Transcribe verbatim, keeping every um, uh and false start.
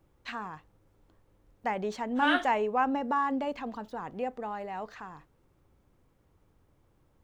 ค่ะแต่ดิฉันมั่นใจว่าแม่บ้านได้ทำความสะอาดเรียบร้อยแล้วค่ะ